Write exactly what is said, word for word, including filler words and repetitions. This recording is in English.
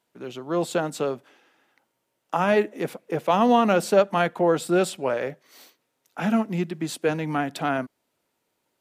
There's a real sense of, I if if I want to set my course this way, I don't need to be spending my time